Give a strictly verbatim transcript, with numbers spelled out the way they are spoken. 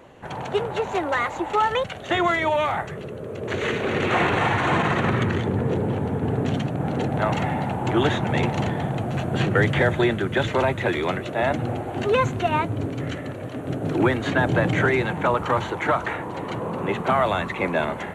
Didn't you send Lassie for me? Stay where you are. Now, you listen to me. Listen very carefully and do just what I tell you, understand? Yes, Dad. The wind snapped that tree and it fell across the truck. And these power lines came down.